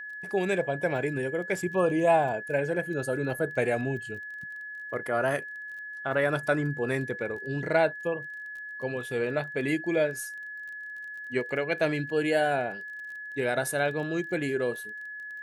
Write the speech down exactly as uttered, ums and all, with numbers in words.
Es como un elefante marino. Yo creo que sí podría traerse el esfinosaurio y no afectaría mucho. Porque ahora, ahora ya no es tan imponente, pero un raptor, como se ve en las películas, yo creo que también podría llegar a ser algo muy peligroso.